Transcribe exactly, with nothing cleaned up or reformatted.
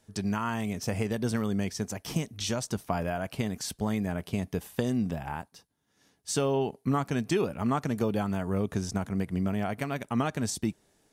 denying it and say, hey, that doesn't really make sense. I can't justify that. I can't explain that. I can't defend that. So I'm not going to do it. I'm not going to go down that road because it's not going to make me money. I, I'm not, I'm not going to speak